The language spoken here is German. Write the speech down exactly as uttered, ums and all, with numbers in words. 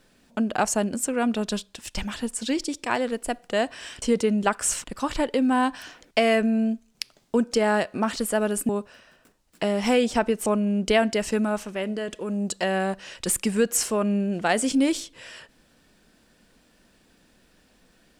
Und auf seinem Instagram, der, der, der macht jetzt richtig geile Rezepte. Hier den Lachs, der kocht halt immer. Ähm, und der macht jetzt aber das so, äh, hey, ich habe jetzt von der und der Firma verwendet und äh, das Gewürz von, weiß ich nicht.